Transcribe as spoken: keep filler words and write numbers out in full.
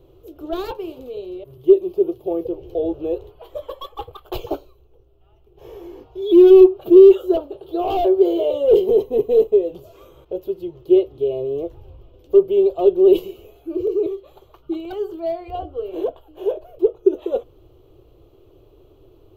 Grabbing me. Getting to the point of oldness. You piece of garbage! That's what you get, Ganny, for being ugly. He is very ugly.